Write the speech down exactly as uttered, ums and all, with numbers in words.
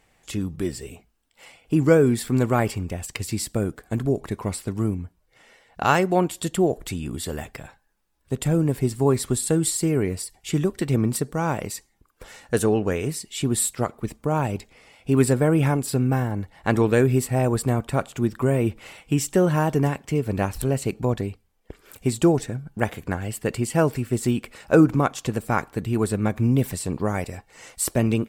Too busy. He rose from the writing desk as he spoke and walked across the room. I want to talk to you, Zaleka. The tone of his voice was so serious she looked at him in surprise. As always, she was struck with pride. He was a very handsome man, and although his hair was now touched with grey, he still had an active and athletic body. His daughter recognised that his healthy physique owed much to the fact that he was a magnificent rider, spending